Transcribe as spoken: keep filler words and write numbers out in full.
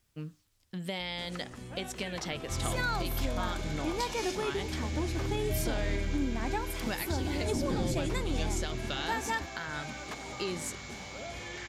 then it's going to take its toll. It can't not, right? So we're actually heading towards yourself first um, is